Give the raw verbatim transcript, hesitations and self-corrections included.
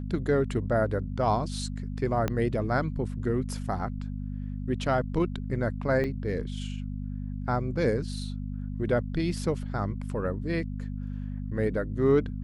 to go to bed at dusk till I made a lamp of goat's fat, which I put in a clay dish, and this, with a piece of hemp for a wick, made a good